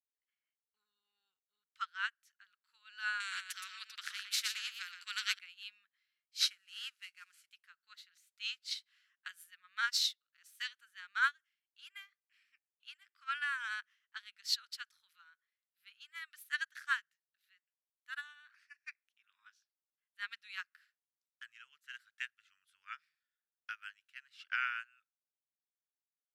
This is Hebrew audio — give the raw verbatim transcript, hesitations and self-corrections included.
הוא, הוא פרט על כל הטראומות בחיים שלי ועל כל הרגעים שלי, וגם עשיתי קעקוע של סטיץ', אז זה ממש, הסרט הזה אמר, הנה, הנה כל הרגשות שאת חובה, והנה הם בסרט אחד, וטדה, כאילו ממש, זה היה מדויק. אני לא רוצה לחטט בשום צורה, אבל אני כן אשאל,